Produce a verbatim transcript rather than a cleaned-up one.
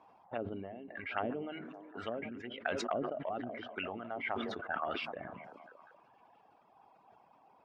personellen Entscheidungen sollten sich als außerordentlich gelungener Schachzug herausstellen.